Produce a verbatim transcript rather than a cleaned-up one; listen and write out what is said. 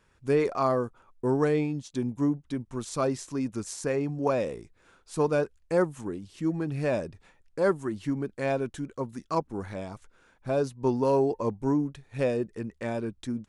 They are arranged and grouped in precisely the same way, so that every human head, every human attitude of the upper half, has below a brute head and attitude